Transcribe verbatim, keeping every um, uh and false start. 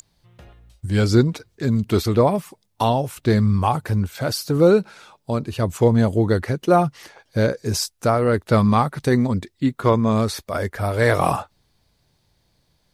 Wir sind in Düsseldorf auf dem Markenfestival und ich habe vor mir Roger Kettler. Er ist Director Marketing und E-Commerce bei Carrera.